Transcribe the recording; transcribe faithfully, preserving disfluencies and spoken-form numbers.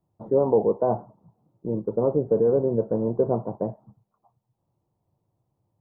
Nació en Bogotá y empezó en las inferiores de Independiente Santa Fe.